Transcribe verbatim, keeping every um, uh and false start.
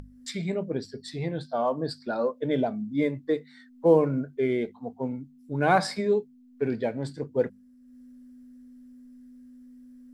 oxígeno, pero este oxígeno estaba mezclado en el ambiente con, eh, como con un ácido, pero ya nuestro cuerpo